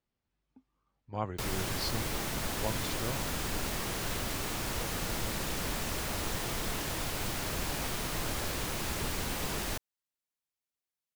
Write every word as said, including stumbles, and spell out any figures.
My review of is simple. One star.